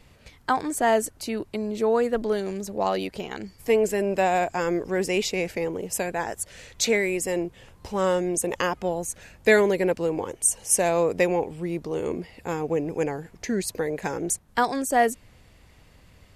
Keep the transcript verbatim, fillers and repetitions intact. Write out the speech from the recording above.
Elton says to enjoy the blooms while you can. Things in the um, Rosaceae family, so that's cherries and plums and apples, they're only going to bloom once, so they won't rebloom uh, when, when our true spring comes. Elton says